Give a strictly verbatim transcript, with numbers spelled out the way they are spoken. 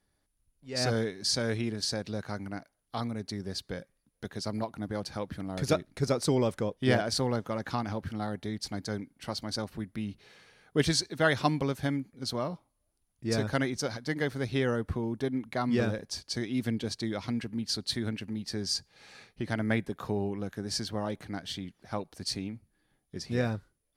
Yeah. So so he'd have said, look, I'm gonna I'm gonna do this bit because I'm not gonna be able to help you on Lara Because that, that's all I've got. Yeah, yeah, that's all I've got. I can't help you on Lara Doots, and I don't trust myself. We'd be, which is very humble of him as well. Yeah. So kind of, he didn't go for the hero pool, didn't gamble yeah. it to even just do one hundred meters or two hundred meters. He kind of made the call, look, this is where I can actually help the team. Is here. Yeah.